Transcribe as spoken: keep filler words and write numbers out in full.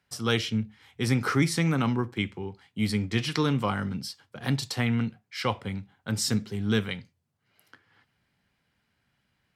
Isolation is increasing the number of people using digital environments for entertainment, shopping, and simply living.